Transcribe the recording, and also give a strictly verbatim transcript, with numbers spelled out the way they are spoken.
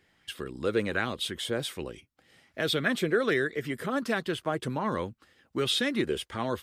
for living it out successfully. As I mentioned earlier, if you contact us by tomorrow, we'll send you this powerful